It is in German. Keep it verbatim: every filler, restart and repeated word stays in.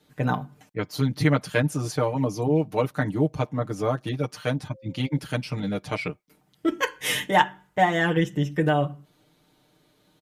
Genau. Ja, zu dem Thema Trends ist es ja auch immer so, Wolfgang Job hat mal gesagt, jeder Trend hat den Gegentrend schon in der Tasche. Ja, ja, ja, richtig, genau.